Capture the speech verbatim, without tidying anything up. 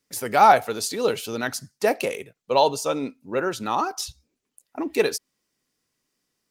He's the guy for the Steelers for the next decade, but all of a sudden Ritter's not? I don't get it.